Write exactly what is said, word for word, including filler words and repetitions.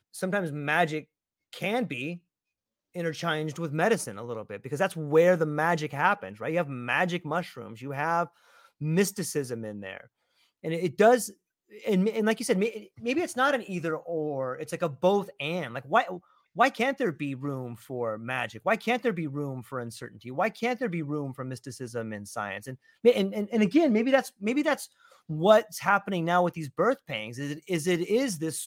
sometimes magic can be interchanged with medicine a little bit, because that's where the magic happens, right? You have magic mushrooms, you have mysticism in there. And it, it does, and, and like you said, maybe, maybe it's not an either or, it's like a both and. Like, why why can't there be room for magic? Why can't there be room for uncertainty? Why can't there be room for mysticism in science? And and and, and again, maybe that's maybe that's what's happening now with these birth pangs. Is it is it is this